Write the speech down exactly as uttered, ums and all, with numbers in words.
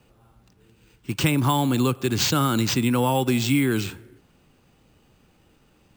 He came home, he looked at his son. He said, you know, all these years,